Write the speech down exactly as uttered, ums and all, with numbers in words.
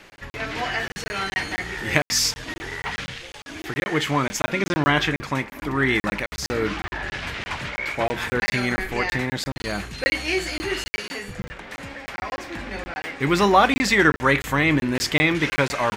We have a whole episode on that Magnificent. Yes. Forget which one. It's I think it's in Ratchet and Clank three, like episode twelve, thirteen, or fourteen, yeah. or something. Yeah. But it is interesting because how else would you know about it? It was a lot easier to break frame in this game because our